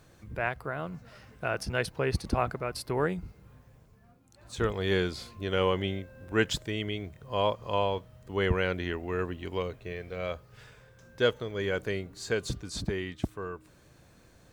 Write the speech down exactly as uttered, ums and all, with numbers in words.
background. Uh, it's a nice place to talk about story. It certainly is. You know, I mean, rich theming all, all the way around here, wherever you look. And uh, definitely, I think, sets the stage for